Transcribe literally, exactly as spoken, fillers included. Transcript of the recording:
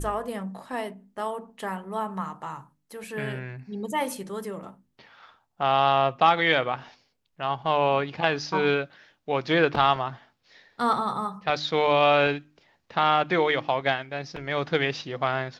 早点快刀斩乱麻吧。就是嗯你们在一起多久了？啊、八个月吧。然后一开始哦，是我追的他嘛，嗯嗯嗯他说他对我有好感，但是没有特别喜欢，